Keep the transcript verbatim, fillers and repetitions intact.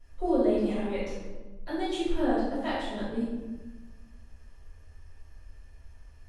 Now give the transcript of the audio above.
Poor Lady Harriet! And then she purred affectionately.